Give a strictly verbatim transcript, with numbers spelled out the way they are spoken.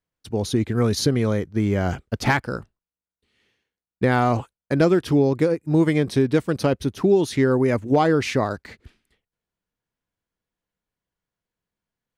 so you can really simulate the uh, attacker. Now, another tool, moving into different types of tools here, we have Wireshark.